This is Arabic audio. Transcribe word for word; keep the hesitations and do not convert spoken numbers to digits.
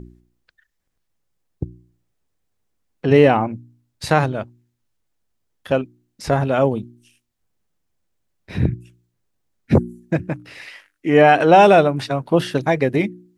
ليه يا عم؟ سهلة. خل... سهلة أوي. يا لا لا لا، مش هنخش الحاجة دي.